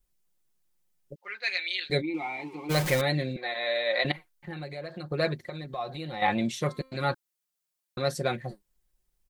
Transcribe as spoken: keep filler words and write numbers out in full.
وكل ده جميل جميل، وعايز اقول لك كمان ان ان احنا مجالاتنا كلها بتكمل بعضينا، يعني مش شرط ان انا مثلا